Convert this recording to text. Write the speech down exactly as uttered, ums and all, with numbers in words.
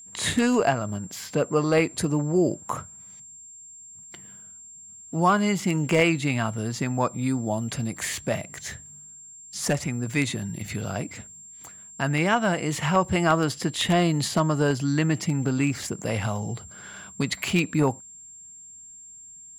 two elements that relate to the walk. One is engaging others in what you want and expect, setting the vision, if you like. And the other is helping others to change some of those limiting beliefs that they hold, which keep your